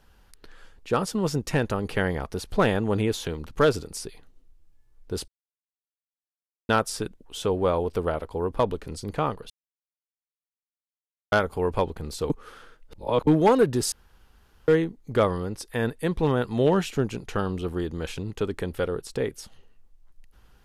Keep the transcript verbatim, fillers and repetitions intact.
Johnson was intent on carrying out this plan when he assumed the presidency. This did not sit so well with the radical Republicans in Congress. Radical Republicans so who wanted to see governments and implement more stringent terms of readmission to the Confederate States.